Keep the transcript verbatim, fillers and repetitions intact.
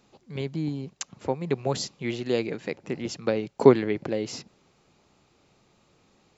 maybe for me the most usually I get affected is by cold replies.